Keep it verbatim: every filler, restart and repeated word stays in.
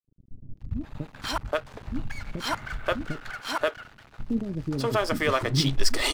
Sometimes I feel like I cheat this game.